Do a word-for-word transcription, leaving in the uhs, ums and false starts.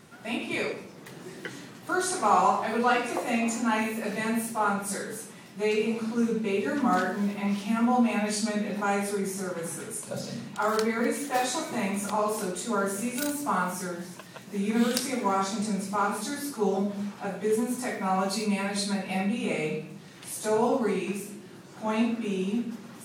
Thank you. First of all, I would like to thank tonight's event sponsors. They include Baker Martin and Campbell Management Advisory Services. Testing. Our very special thanks also to our season sponsors, the University of Washington's Foster School of Business Technology Management M B A, Stowell Reeves, Point B,